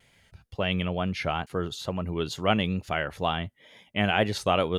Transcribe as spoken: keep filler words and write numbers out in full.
playing in a one shot for someone who was running Firefly. And I just thought it